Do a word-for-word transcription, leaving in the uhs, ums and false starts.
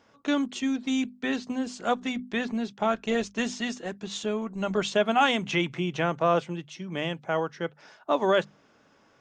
Welcome to the Business of the Business podcast. This is episode number seven. I am J P John Paz from the Two Man Power Trip of Arrest